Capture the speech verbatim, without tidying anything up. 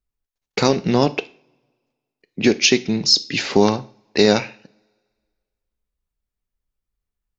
Count not your chickens before they're